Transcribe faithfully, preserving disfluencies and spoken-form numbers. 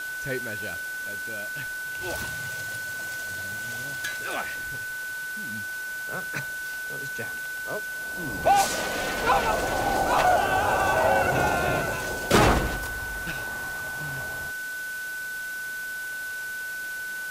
Tape measure. Let's do it. hmm. Oh, that was jam. Oh. Hmm. Oh! No, no!